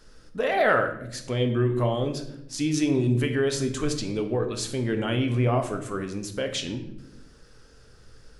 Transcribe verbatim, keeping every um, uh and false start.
"There!" exclaimed Root Collins, seizing and vigorously twisting the wartless finger naively offered for his inspection.